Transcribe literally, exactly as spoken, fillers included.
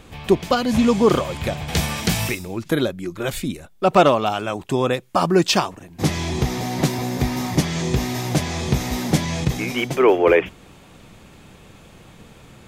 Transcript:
Toppare di logorroica, ben oltre la biografia. La parola all'autore Pablo Echauren. Il libro vuole